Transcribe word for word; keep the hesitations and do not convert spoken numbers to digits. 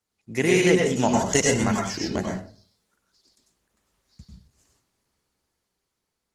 Greve di morte e marciume.